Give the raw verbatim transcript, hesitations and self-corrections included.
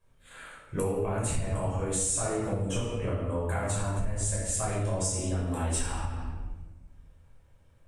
老闆請我去西貢竹陽路間餐廳食西多士飲奶茶。